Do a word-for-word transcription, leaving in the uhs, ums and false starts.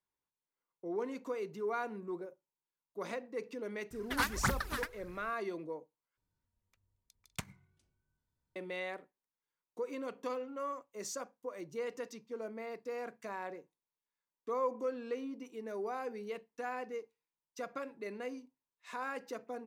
o woni ko e diwanu Louga ko hedde kilométre uji sappo e maayo ngo e mer ko ino tolno e sappo e jeetati kilométre carré towgol leydi ina wawi yettade capanɗe nayi haa capan